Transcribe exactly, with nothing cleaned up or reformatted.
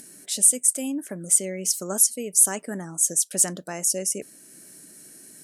Lecture sixteen from the series Philosophy of Psychoanalysis, presented by Associate